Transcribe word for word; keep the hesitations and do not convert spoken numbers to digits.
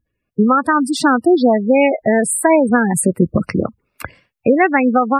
Il m'a entendu chanter, j'avais euh, seize ans à cette époque-là. Et là, ben, il va voir